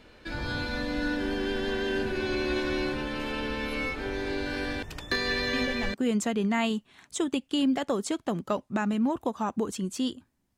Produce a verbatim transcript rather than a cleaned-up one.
Quyền cho đến nay, Chủ tịch Kim đã tổ chức tổng cộng ba mươi mốt cuộc họp Bộ Chính trị.